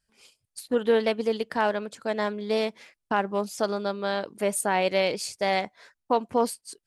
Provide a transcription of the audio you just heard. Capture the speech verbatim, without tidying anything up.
Sürdürülebilirlik kavramı çok önemli. Karbon salınımı vesaire, işte kompost